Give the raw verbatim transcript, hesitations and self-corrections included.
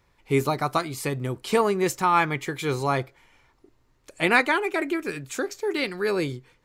He's like, I thought you said no killing this time. And Trickster's like, and I kind of got to give it to Trickster didn't really